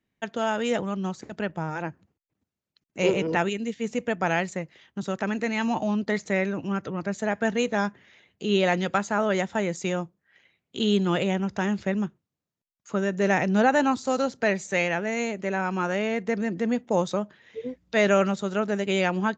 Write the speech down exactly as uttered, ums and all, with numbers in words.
toda la vida, uno no se prepara. Eh, uh-huh. Está bien difícil prepararse. Nosotros también teníamos un tercer, una, una tercera perrita y el año pasado ella falleció y no, ella no estaba enferma. Fue desde la, no era de nosotros per se, era de, de la mamá de, de, de, de mi esposo, uh-huh. pero nosotros desde que llegamos